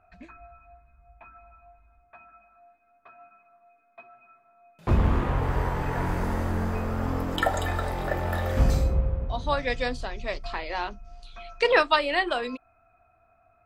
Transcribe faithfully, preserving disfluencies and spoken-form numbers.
我開咗張相出嚟睇啦，跟住我發現咧裏面